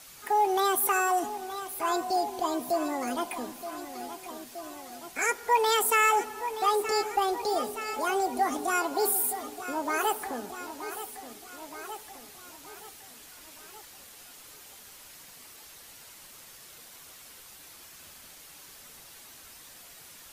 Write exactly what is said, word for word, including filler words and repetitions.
को नया साल ट्वेंटी ट्वेंटी मुबारक हो। आपको नया साल ट्वेंटी ट्वेंटी यानी दो हज़ार बीस मुबारक हो।